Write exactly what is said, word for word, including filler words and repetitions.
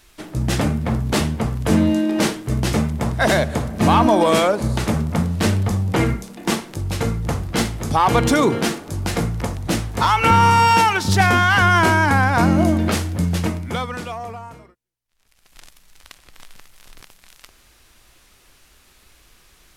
Mama was. Papa too. I'm not a child. Loving it all I know.